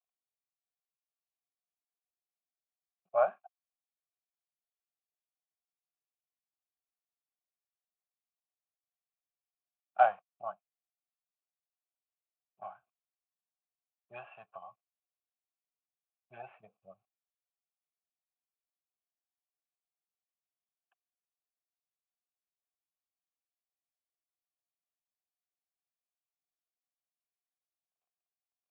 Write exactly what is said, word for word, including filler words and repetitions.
Ouais, ouais, ouais, ouais. Je sais pas, je sais pas.